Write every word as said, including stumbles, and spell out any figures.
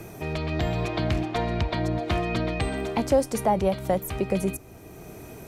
I chose to study at F I T S because it's